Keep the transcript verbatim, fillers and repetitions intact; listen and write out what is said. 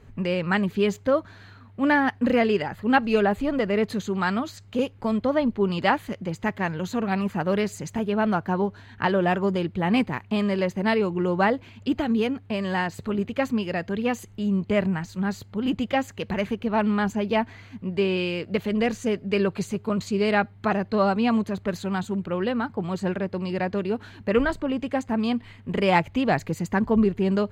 de manifiesto una realidad, una violación de derechos humanos que con toda impunidad, destacan los organizadores, se está llevando a cabo a lo largo del planeta, en el escenario global y también en las políticas migratorias internas, unas políticas que parece que van más allá de defenderse de lo que se considera para todavía muchas personas un problema, como es el reto migratorio, pero unas políticas también reactivas que se están convirtiendo